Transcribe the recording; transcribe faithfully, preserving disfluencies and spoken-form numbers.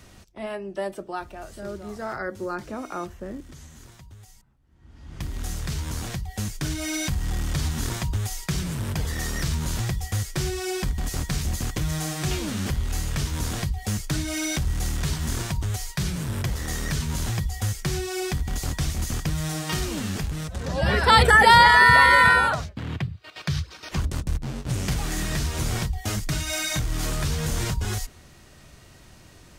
And that's a blackout. So these are our blackout outfits.